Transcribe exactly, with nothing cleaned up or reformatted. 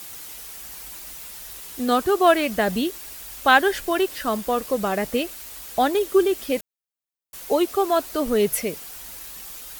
নটবরের দাবি, পারস্পরিক সম্পর্ক বাড়াতে অনেকগুলি ক্ষেত্রে ঐকমত্য হয়েছে।